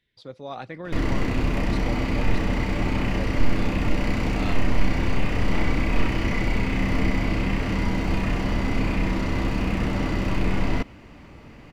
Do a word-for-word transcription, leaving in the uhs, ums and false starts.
Smith a lot. I think we're in the corner.